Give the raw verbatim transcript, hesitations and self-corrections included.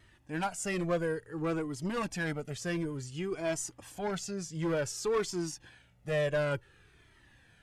They're not saying whether whether it was military, but they're saying it was U S forces, U S sources that uh,